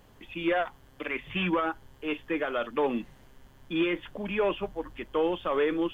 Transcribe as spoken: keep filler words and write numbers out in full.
policía reciba este galardón. Y es curioso porque todos sabemos